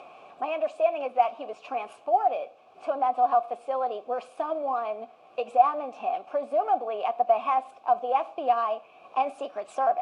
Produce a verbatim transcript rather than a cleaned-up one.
My understanding is that he was transported to a mental health facility where someone examined him, presumably at the behest of the F B I and Secret Service.